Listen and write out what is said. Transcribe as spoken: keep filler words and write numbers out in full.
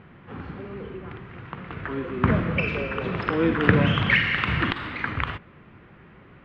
我也觉得，我也觉得。